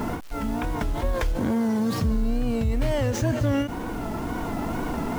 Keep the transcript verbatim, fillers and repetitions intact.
सीने से तुम